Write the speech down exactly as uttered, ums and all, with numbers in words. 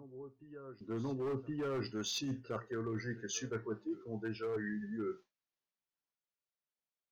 nombreux pillages, de nombreux pillages de sites archéologiques et subaquatiques ont déjà eu lieu.